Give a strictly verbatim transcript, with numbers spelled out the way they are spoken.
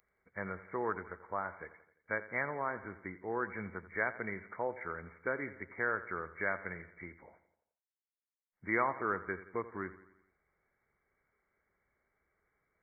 And the Sword is a classic that analyzes the origins of Japanese culture and studies the character of Japanese people. The author of this book, Ruth